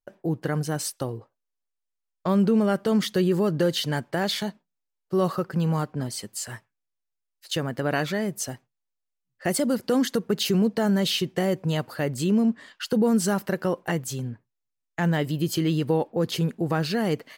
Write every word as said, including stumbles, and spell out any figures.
утром за стол. Он думал о том, что его дочь Наташа плохо к нему относится. В чем это выражается? Хотя бы в том, что почему-то она считает необходимым, чтобы он завтракал один. Она, видите ли, его очень уважает